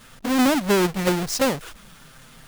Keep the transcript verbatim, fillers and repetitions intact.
You're not very gay yourself.